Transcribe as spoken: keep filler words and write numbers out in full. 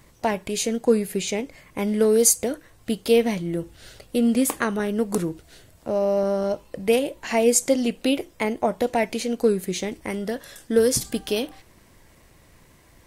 partition coefficient and lowest pK value in this amino group. Uh, the highest lipid and outer partition coefficient and the lowest pK